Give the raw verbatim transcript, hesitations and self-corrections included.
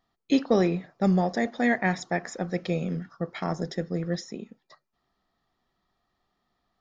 Equally, the multiplayer aspects of the game were positively received.